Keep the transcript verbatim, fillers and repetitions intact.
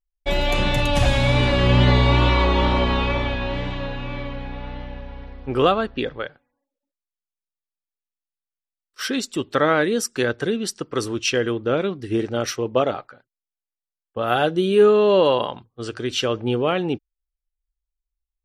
Глава первая. В шесть утра резко и отрывисто прозвучали удары в дверь нашего барака. «Подъем!» – закричал Дневальный,